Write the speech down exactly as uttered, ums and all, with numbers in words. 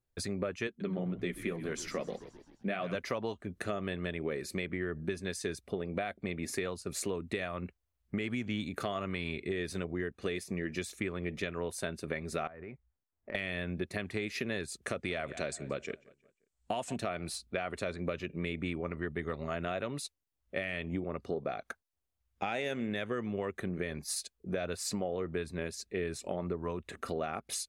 budget the moment they feel there's trouble. Now, that trouble could come in many ways. Maybe your business is pulling back. Maybe sales have slowed down. Maybe the economy is in a weird place and you're just feeling a general sense of anxiety. And the temptation is cut the advertising budget. Oftentimes, the advertising budget may be one of your bigger line items and you want to pull back. I am never more convinced that a smaller business is on the road to collapse